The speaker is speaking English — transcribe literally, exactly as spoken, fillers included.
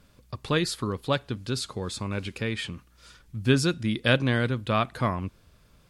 a place for reflective discourse on education. Visit the ed narrative dot com.